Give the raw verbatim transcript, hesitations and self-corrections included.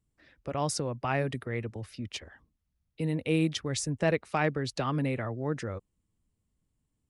but also a biodegradable future. In an age where synthetic fibers dominate our wardrobe,